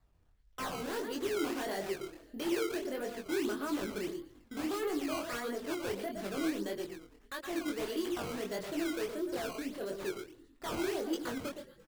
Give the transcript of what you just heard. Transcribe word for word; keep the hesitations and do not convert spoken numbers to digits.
ఆయన విజయ మహారాజు, ఢిల్లీ చక్రవర్తికి మహామంత్రి. విమానంలో ఆయనకు పెద్ద భవనం ఉన్నది. అక్కడికి వెళ్లి ఆమె దర్శనం కోసం ప్రయత్నించవచ్చు. కానీ అది అంత